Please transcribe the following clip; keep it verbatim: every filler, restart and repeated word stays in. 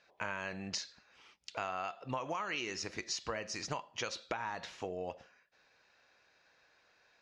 And uh, my worry is if it spreads, it's not just bad for